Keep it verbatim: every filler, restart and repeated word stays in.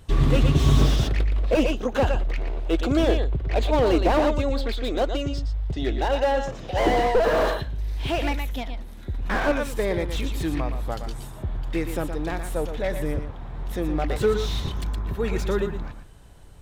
Hey, hey, Ruka! Hey, come here! I just want to lay down with you and whisper sweet nothings to your nalgas. Hey, Mexican. I understand that you two motherfuckers did something not so pleasant to my bitch. Sir, before you get started,